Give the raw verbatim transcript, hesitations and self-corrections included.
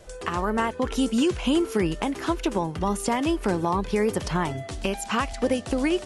Our mat will keep you pain-free and comfortable while standing for long periods of time. It's packed with a three